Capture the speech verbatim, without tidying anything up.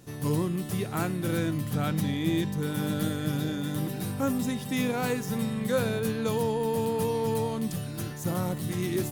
und die anderen Planeten haben sich die Reisen gelohnt. Sag, wie ist